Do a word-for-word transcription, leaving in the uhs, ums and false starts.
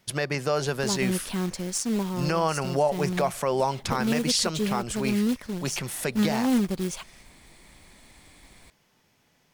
Maybe those of us who've known and walked with God for a long time, maybe sometimes we we can forget